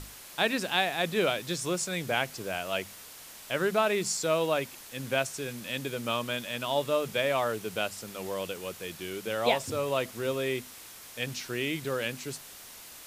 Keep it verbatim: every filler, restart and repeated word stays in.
I just, I, I do. I, just listening back to that, like, everybody's so, like, invested in, into the moment, and although they are the best in the world at what they do, they're yeah. also, like, really intrigued or interest,